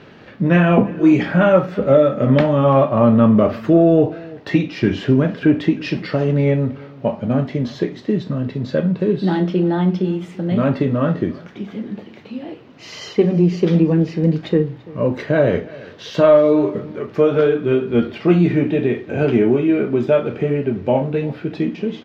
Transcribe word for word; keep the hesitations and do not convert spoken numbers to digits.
Now, we have uh, among our, our number four teachers who went through teacher training in, what, the nineteen sixties, nineteen seventies? nineteen nineties for me. nineteen nineties. fifty-seven, sixty-eight. seventy, seventy-one, seventy-two. Okay. So, for the, the, the three who did it earlier, were you, was that the period of bonding for teachers?